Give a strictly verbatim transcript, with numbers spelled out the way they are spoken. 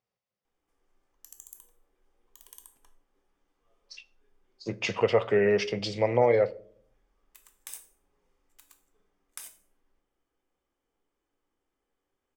Et tu préfères que je te le dise maintenant et après.